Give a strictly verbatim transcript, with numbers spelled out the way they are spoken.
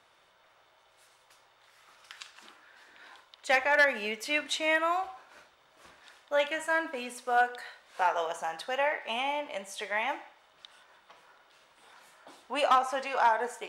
Check out our YouTube channel. Like us on Facebook. Follow us on Twitter and Instagram. We also do out-of-state